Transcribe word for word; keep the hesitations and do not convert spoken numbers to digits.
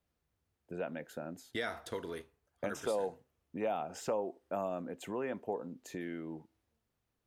Does that make sense? Yeah, totally. one hundred percent. And so, yeah, so um, it's really important to